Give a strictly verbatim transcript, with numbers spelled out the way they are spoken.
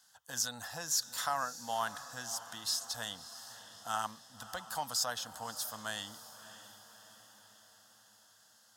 is in his current mind, his best team. Um, the big conversation points for me